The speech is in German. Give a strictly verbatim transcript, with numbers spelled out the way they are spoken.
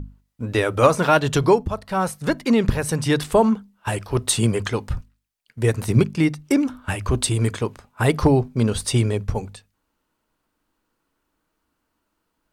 Der Börsenradio To Go Podcast wird Ihnen präsentiert vom Heiko Theme Club. Werden Sie Mitglied im Heiko Theme Club. heiko Theme Punkt